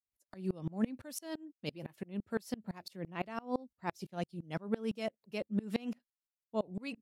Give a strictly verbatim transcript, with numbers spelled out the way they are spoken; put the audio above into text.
Are you a morning person? Maybe an afternoon person? Perhaps you're a night owl? Perhaps you feel like you never really get get moving? Well, re